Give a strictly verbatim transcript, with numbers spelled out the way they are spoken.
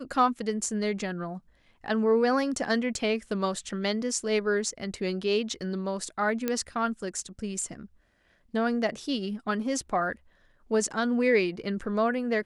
confidence in their general, and were willing to undertake the most tremendous labors and to engage in the most arduous conflicts to please him, knowing that he, on his part, was unwearied in promoting their